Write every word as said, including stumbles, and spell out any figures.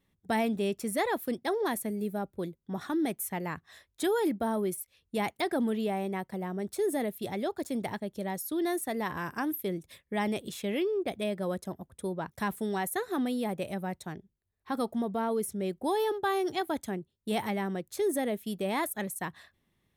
bayan da ya ci zarafin ɗan wasan Liverpool Mohamed Salah. Joel Bowes ya ɗaga murya yana kalaman cin zarafi a lokacin da aka kira sunan Salah a Anfield ranar ishirin da ɗaya ga watan Oktoba kafin wasan hamayya da Everton. Haka kuma Bowes mai goyon bayan Everton ya yi alamar cin zarafi da yatsarsa